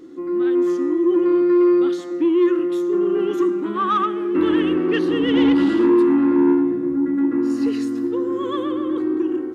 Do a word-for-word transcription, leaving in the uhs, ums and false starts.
Mein Sohn, was birgst du so bang dein Gesicht? Siehst Vater,